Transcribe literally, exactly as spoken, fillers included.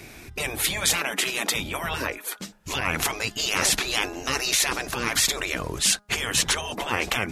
Infuse energy into your life. Live from the E S P N ninety-seven point five studios, here's Joel Blank and